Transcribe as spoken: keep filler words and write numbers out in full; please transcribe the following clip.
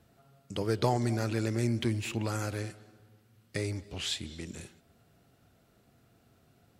Dove domina l'elemento insulare è impossibile.